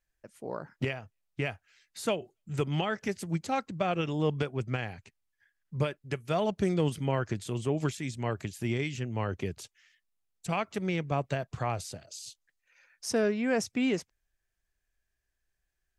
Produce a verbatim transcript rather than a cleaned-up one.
at four. Yeah. Yeah. So the markets, we talked about it a little bit with Mac, but developing those markets, those overseas markets, the Asian markets, talk to me about that process. So U S B is